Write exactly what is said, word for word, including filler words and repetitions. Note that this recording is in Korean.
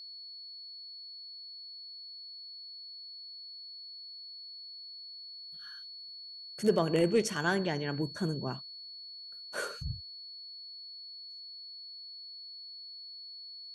근데 막 랩을 잘하는 게 아니라 못하는 거야.